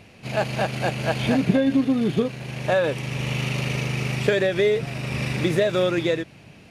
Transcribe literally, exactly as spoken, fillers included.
Şimdi pireyi durdur Yusuf. Evet. Şöyle bir bize doğru gelip